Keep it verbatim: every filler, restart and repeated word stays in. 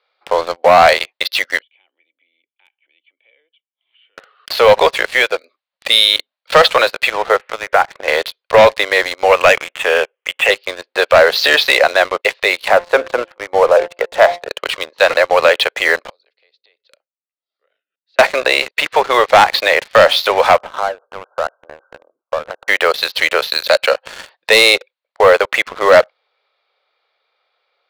Well, then why these two groups can't really be accurately compared. So I'll go through a few of them. The first one is the people who are fully vaccinated, broadly maybe more likely to be taking the, the virus seriously, and then if they have symptoms, will be more likely to get tested, which means then they're more likely to appear in positive case data. Secondly, people who are vaccinated first, so will have high dose vaccination, two doses, three doses, et cetera. They were the people who were at